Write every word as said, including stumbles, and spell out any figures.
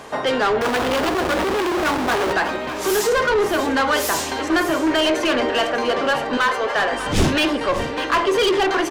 tenga una mayoría de votos se realiza un balotaje, conocido como segunda vuelta. Es una segunda elección entre las candidaturas más votadas. México. Aquí se elige al presidente